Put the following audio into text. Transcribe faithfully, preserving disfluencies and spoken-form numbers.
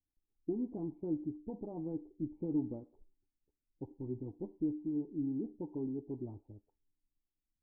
Unikam wszelkich poprawek i przeróbek — odpowiedział pospiesznie i niespokojnie Podlasiak.